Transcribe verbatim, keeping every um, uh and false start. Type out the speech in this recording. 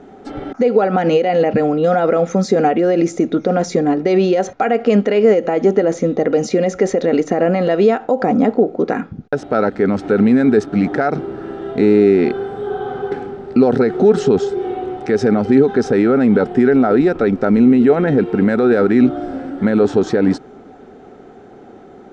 De igual manera, en la reunión habrá un funcionario del Instituto Nacional de Vías para que entregue detalles de las intervenciones que se realizarán en la vía Ocaña-Cúcuta. Para que nos terminen de explicar eh, los recursos que se nos dijo que se iban a invertir en la vía, treinta mil millones, el primero de abril me lo socializó.